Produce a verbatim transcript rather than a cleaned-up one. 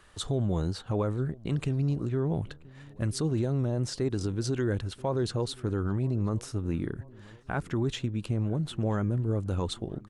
His home was, however, inconveniently remote, and so the young man stayed as a visitor at his father's house for the remaining months of the year, after which he became once more a member of the household.